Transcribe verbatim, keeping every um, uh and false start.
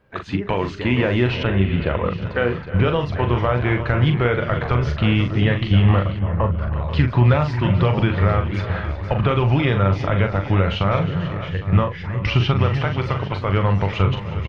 Akcji polskiej ja jeszcze nie widziałem. Biorąc pod uwagę kaliber aktorski, jakim od kilkunastu dobrych lat obdarowuje nas Agata Kulesza, no przyszedłem z tak wysoko postawioną poprzeczką.